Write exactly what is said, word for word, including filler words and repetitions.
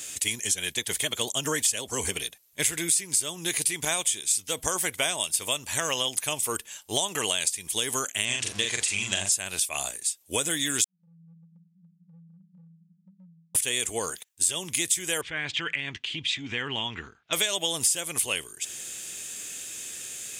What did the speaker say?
Nicotine is an addictive chemical. Underage sale prohibited. Introducing Zone Nicotine Pouches, the perfect balance of unparalleled comfort, longer-lasting flavor, and nicotine that satisfies. Whether you're day at work, Zone gets you there faster and keeps you there longer. Available in seven flavors.